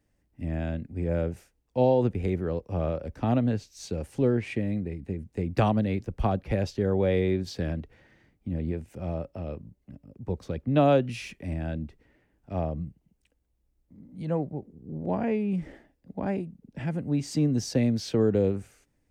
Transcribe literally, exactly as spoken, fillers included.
And we have all the behavioral uh, economists uh, flourishing. They, they they dominate the podcast airwaves, and you know you have uh, uh, books like Nudge, and um, you know why why haven't we seen the same sort of